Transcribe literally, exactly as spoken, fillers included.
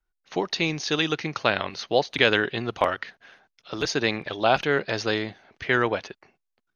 Fourteen silly-looking clowns waltzed together in the park, eliciting laughter as they pirouetted.